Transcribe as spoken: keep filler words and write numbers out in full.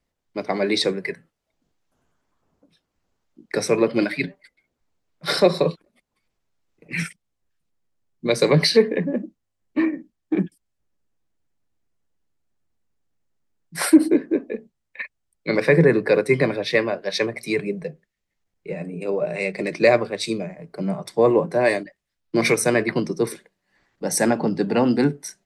ما اتعمليش قبل كده؟ كسر لك مناخيرك؟ ما سبكش؟ انا فاكر الكاراتيه كان غشامه غشامه كتير جدا. يعني هو هي كانت لعبه غشيمه، يعني كنا اطفال وقتها يعني. اتناشر سنه دي كنت طفل. بس انا كنت براون بيلت.